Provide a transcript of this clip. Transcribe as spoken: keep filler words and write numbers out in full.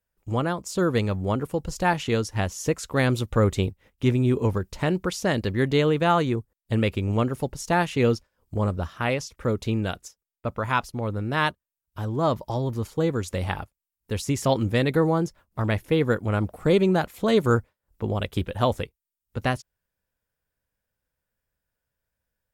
One ounce serving of Wonderful Pistachios has six grams of protein, giving you over ten percent of your daily value and making Wonderful Pistachios one of the highest protein nuts. But perhaps more than that, I love all of the flavors they have. Their sea salt and vinegar ones are my favorite when I'm craving that flavor but want to keep it healthy. But that's